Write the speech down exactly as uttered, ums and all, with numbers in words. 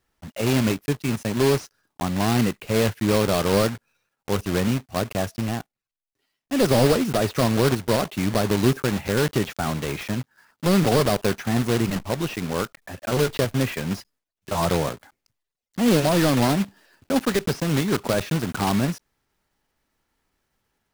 on A M eight fifty in Saint Louis, online at K F U O dot org, or through any podcasting app. And as always, Thy Strong Word is brought to you by the Lutheran Heritage Foundation. Learn more about their translating and publishing work at L H F missions dot org. Hey, while you're online, don't forget to send me your questions and comments